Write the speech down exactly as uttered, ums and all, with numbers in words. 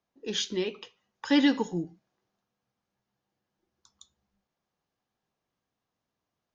Eschneck, près de Groux.